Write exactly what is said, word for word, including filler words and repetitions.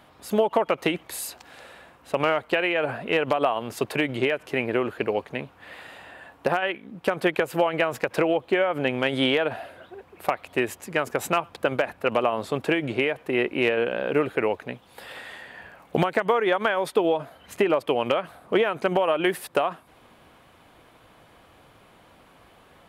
Små korta tips som ökar er, er balans och trygghet kring rullskidåkning. Det här kan tyckas vara en ganska tråkig övning, men ger faktiskt ganska snabbt en bättre balans och en trygghet i er rullskidåkning. Och man kan börja med att stå stillastående och egentligen bara lyfta